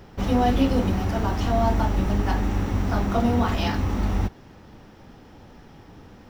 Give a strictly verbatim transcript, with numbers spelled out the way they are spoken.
พี่ว่าที่อื่นยังไงก็รับแค่ว่าตอนนี้มันแบบเราก็ไม่ไหวอ่ะ